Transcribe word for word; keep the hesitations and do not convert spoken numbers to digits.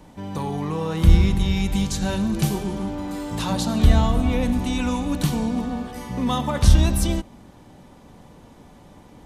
抖落一地的尘土，踏上遥远的路途，满怀痴情。